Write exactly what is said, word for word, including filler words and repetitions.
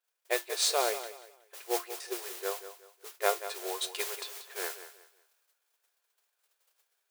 Edgar sighed, and walking to the window, looked out towards Gimlet and Kerr.